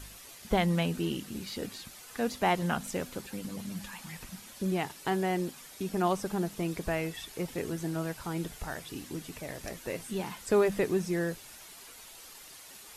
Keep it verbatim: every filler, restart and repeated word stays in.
then maybe you should go to bed and not stay up till three in the morning tying ribbon. Yeah, and then you can also kind of think about if it was another kind of party, would you care about this? Yeah. So if it was your